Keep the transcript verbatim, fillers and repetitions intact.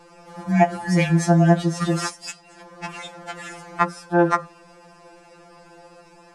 Not using so much as just extra